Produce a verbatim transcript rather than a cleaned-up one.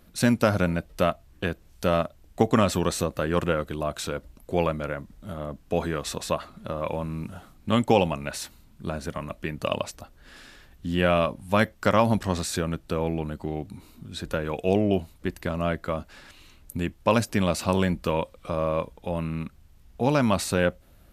sen tähden, että, että kokonaisuudessaan tämä Jordanjoen laakso ja Kuolleanmeren äh, pohjoisosa äh, on noin kolmannes länsirannan pinta-alasta. Ja vaikka rauhanprosessi on nyt ollut, niin kuin sitä ei ole ollut pitkään aikaa, niin palestiinalaishallinto äh, on olemassa ja